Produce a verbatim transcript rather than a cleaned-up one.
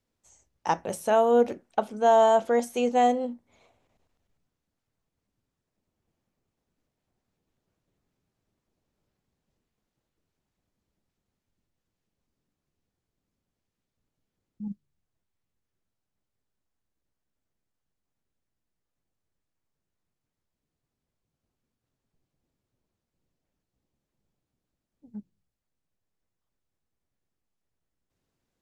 episode of the first season.